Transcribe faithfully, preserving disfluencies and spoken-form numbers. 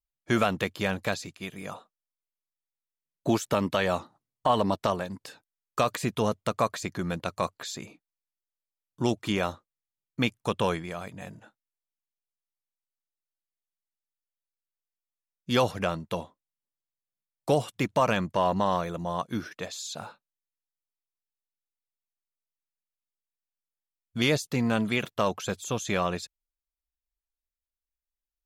Hyväntekijän käsikirja. Kustantaja Alma Talent, kaksituhattakaksikymmentäkaksi. Lukija Mikko Toiviainen. Johdanto. Kohti parempaa maailmaa yhdessä. Viestinnän virtaukset sosiaalis-